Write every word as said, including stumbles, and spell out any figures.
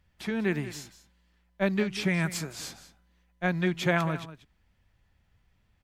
opportunities and new chances and new challenges.